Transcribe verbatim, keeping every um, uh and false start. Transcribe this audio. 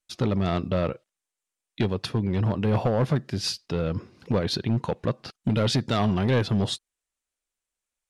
ställa med där jag var tvungen att ha, där jag har faktiskt eh, Wiser inkopplat. Men där sitter en annan grej som måste